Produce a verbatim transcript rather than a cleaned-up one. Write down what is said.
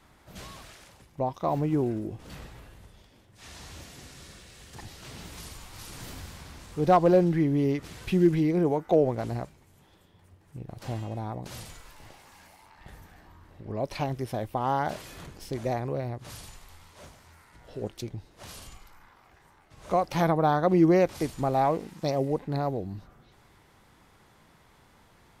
บล็อกก็เอาไม่อยู่คือถ้าไปเล่น พี วี พี วี พี ก็ถือว่าโกงเหมือนกันนะครับนี่เราแทงธรรมดาบ้างโหแล้วแทงติดสายฟ้าสีแดงด้วยครับโหดจริงก็แทงธรรมดาก็มีเวทติดมาแล้วในอาวุธนะครับผม